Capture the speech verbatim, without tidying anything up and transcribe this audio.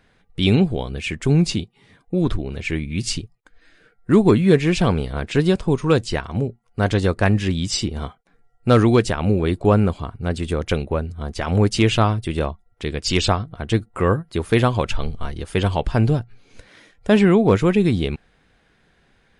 丙火呢是中气，戊土呢是余气。如果月支上面啊直接透出了甲木，那这叫干支一气啊。那如果甲木为官的话，那就叫正官啊；甲木为接杀，就叫这个接杀啊。这个格就非常好成啊，也非常好判断。但是如果说这个寅